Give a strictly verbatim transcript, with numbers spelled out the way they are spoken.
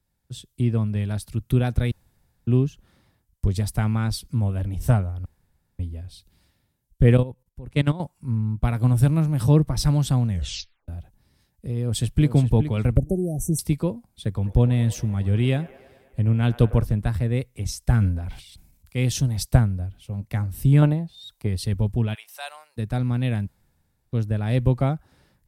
y donde la estructura tradicional de blues pues ya está más modernizada, ¿no? Pero, ¿por qué no? Para conocernos mejor pasamos a un estándar. Eh, os explico os un explico. poco. El repertorio jazzístico se compone en su mayoría en un alto porcentaje de estándares. ¿Qué es un estándar? Son canciones que se popularizaron de tal manera pues, de la época